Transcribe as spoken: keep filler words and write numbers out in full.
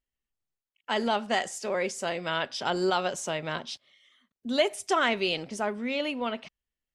I love that story so much. I love it so much. Let's dive in because I really want to